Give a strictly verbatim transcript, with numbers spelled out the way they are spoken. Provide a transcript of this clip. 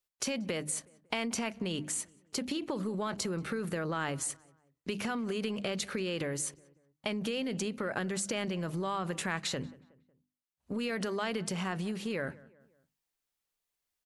tidbits, and techniques to people who want to improve their lives, become leading-edge creators, and gain a deeper understanding of Law of Attraction. We are delighted to have you here.